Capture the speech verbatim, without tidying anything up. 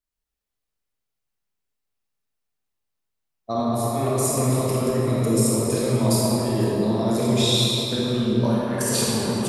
انا انا اصلا الفتره دي كنت لسه متفق مع اصحابي ان انا عايز اخش ترم الاي اكس عشان ما كنتش